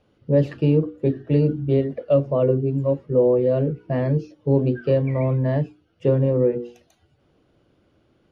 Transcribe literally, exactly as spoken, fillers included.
Vesque quickly built a following of loyal fans who became known as Johnny Reds.